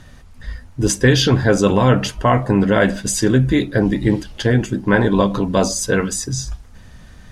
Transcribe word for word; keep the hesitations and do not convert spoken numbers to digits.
The station has a large park-and-ride facility and the interchange with many local bus services.